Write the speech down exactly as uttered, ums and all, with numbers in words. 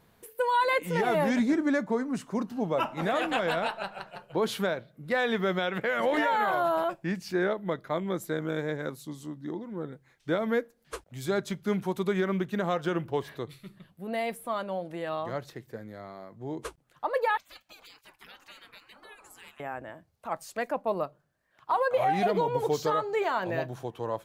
İhtimal etmeyin. Ya virgül bile koymuş, kurt bu bak. İnanma ya. Boş ver. Gel be Merve. O yana. Hiç şey yapma. Kanma S M H H susu diye olur mu öyle? Devam et. Güzel çıktığım fotoda yanımdakini harcarım postu. Bu ne efsane oldu ya. Gerçekten ya. Bu... Ama gerçek değil. Yani tartışmaya kapalı. Ama bir Hayır egomu uçlandı yani. Ama bu fotoğraf